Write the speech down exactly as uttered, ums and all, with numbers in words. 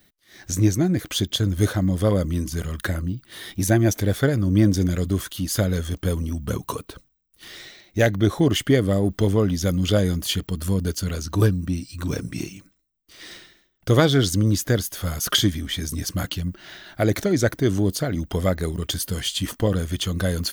Z nieznanych przyczyn wyhamowała między rolkami i zamiast refrenu międzynarodówki salę wypełnił bełkot. Jakby chór śpiewał, powoli zanurzając się pod wodę coraz głębiej i głębiej. Towarzysz z ministerstwa skrzywił się z niesmakiem, ale ktoś z aktywu ocalił powagę uroczystości, w porę wyciągając